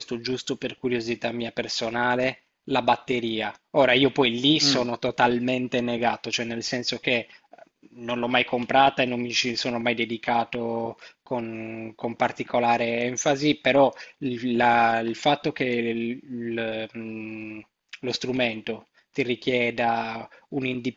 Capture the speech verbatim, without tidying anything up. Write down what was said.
giusto per curiosità mia personale, la batteria. Ora io poi lì Mm. sono totalmente negato, cioè nel senso che eh, non l'ho mai comprata e non mi ci sono mai dedicato con, con particolare enfasi, però il, la- il fatto che il- il, mm, lo strumento ti richieda un